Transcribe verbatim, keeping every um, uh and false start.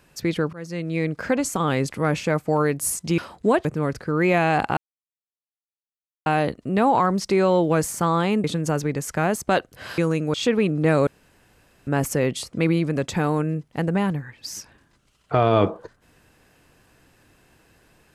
Speech where President Yoon criticized Russia for its deal with North Korea. Uh, uh, no arms deal was signed, as we discussed, but dealing with, should we note message, maybe even the tone and the manners? Uh,